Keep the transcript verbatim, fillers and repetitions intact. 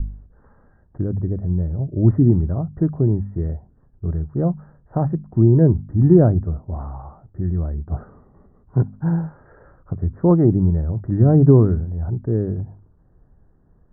들려드리게 됐네요. 오십 위입니다. 필 콜린스의 노래고요. 사십구 위는 빌리 아이돌. 와, 빌리 아이돌. 갑자기 추억의 이름이네요. 빌리 아이돌. 한때